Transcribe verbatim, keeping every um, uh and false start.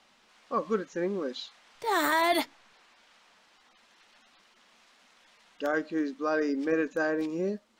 Oh, good, it's in English. Dad! Goku's bloody meditating here.